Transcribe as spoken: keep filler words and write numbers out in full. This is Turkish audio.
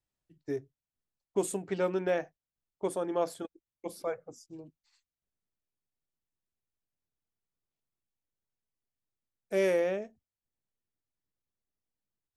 Bitti. Kos'un planı ne? Kos animasyonu, Kos sayfasının. E